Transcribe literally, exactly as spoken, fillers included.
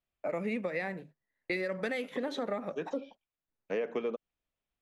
رهيبة يعني. إيه، ربنا يكفينا شرها. حضرتك هي كل ده